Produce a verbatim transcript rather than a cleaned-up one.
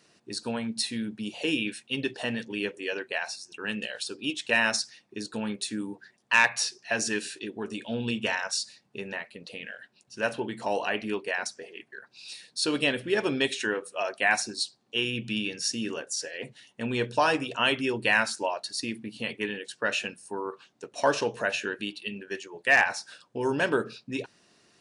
is going to behave independently of the other gases that are in there. So each gas is going to act as if it were the only gas in that container. So that's what we call ideal gas behavior. So again, if we have a mixture of uh, gases A, B, and C, let's say, and we apply the ideal gas law to see if we can't get an expression for the partial pressure of each individual gas, well, remember, the